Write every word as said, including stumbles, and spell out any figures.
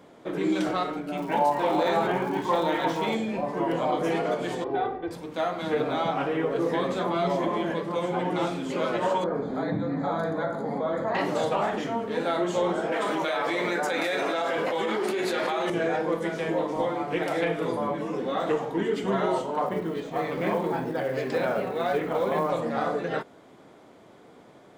מתאים לך קיבוץ גלויות של אנשים המחזיקים בזכותם, בזכותם העליונה, בכל דבר שביכולתו מכאן לשרשות. העליונה לקרובה אלא הכל חייבים לציין גם כל דבר וכל התנגדות מפורש.